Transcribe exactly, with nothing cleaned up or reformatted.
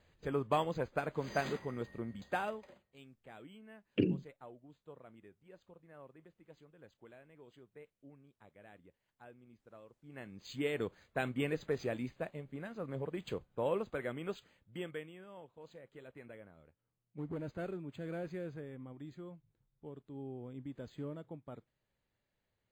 Se los vamos a estar contando con nuestro invitado en cabina, José Augusto Ramírez Díaz, coordinador de investigación de la Escuela de Negocios de Uniagraria, administrador financiero, también especialista en finanzas, mejor dicho, todos los pergaminos. Bienvenido, José, aquí a la Tienda Ganadora. Muy buenas tardes, muchas gracias, eh, Mauricio, por tu invitación a compartir